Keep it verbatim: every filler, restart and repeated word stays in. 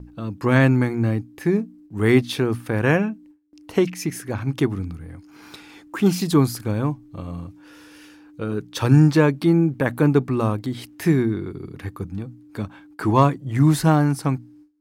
어, 브라이언 맥나이트, 레이첼 페렐, 테이크 식스가 함께 부른 노래예요. 퀸시 존스가요. 어, 어, 전작인 Back on the Block이 히트를 했거든요. 그러니까 그와 유사한 성,